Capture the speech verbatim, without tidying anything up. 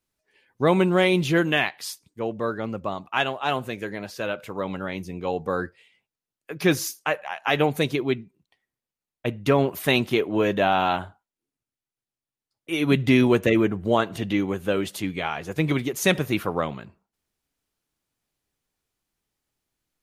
Roman Reigns, you're next. Goldberg on the bump. I don't I don't think they're going to set up to Roman Reigns and Goldberg because I, I don't think it would I don't think it would uh, it would do what they would want to do with those two guys. I think it would get sympathy for Roman.